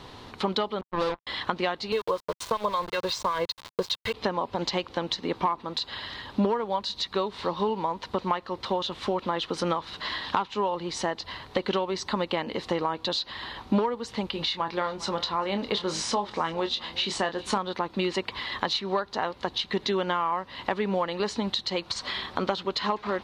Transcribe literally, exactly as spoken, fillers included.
from Dublin Road, and the idea was that someone on the other side was to pick them up and take them to the apartment. Maura wanted to go for a whole month, but Michael thought a fortnight was enough. After all, he said, they could always come again if they liked it. Maura was thinking she might learn some Italian. It was a soft language. She said it sounded like music, and she worked out that she could do an hour every morning listening to tapes, and that would help her